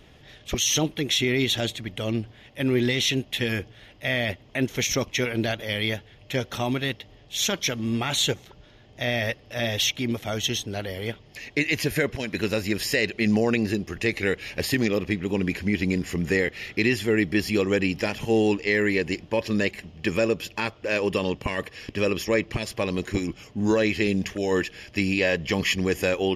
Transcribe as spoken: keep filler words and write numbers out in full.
So something serious has to be done in relation to uh, infrastructure in that area to accommodate such a massive Uh, uh, scheme of houses in that area. It, it's a fair point, because as you've said, in mornings in particular, assuming a lot of people are going to be commuting in from there, it is very busy already. That whole area, the bottleneck develops at uh, O'Donnell Park, develops right past Ballymacool, right in toward the uh, junction with uh, Old